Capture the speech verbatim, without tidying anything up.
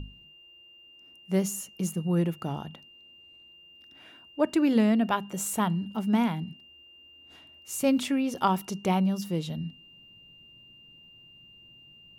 This is the word of God. What do we learn about the Son of Man? Centuries after Daniel's vision,